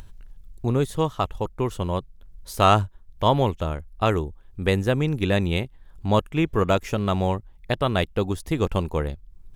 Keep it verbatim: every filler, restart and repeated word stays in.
ঊনৈশ শ সাতসত্তৰ চনত শ্বাহ, টম অলটাৰ আৰু বেঞ্জামিন গিলানিয়ে মটলী প্ৰডাকচন নামৰ এটা নাট্যগোষ্ঠী গঠন কৰে।